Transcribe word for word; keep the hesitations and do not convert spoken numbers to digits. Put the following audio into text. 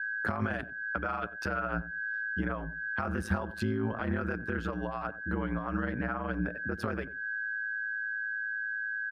comment about, uh, you know, how this helped you. I know that there's a lot going on right now, and that's why I think